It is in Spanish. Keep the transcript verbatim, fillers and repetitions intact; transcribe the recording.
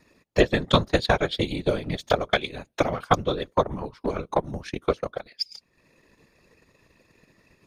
Desde entonces ha residido en esta localidad, trabajando de forma usual con músicos locales.